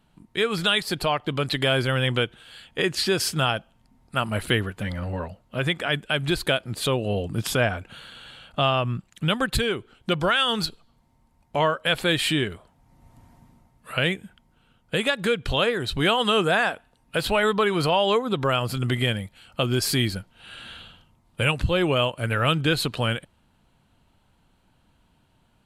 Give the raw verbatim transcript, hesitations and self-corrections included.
it was nice to talk to a bunch of guys and everything, but it's just not not my favorite thing in the world. I think I, I've just gotten so old. It's sad. Um, number two, the Browns are F S U, right? They got good players. We all know that. That's why everybody was all over the Browns in the beginning of this season. They don't play well, and they're undisciplined.